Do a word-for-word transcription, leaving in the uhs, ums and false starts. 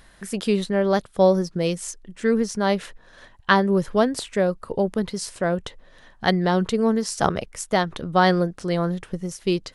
Executioner let fall his mace, drew his knife, and with one stroke opened his throat, and mounting on his stomach, stamped violently on it with his feet.